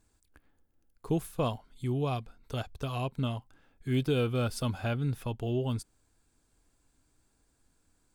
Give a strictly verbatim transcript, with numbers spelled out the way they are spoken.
Hvorfor Joab drepte Abner utover som hevn for broren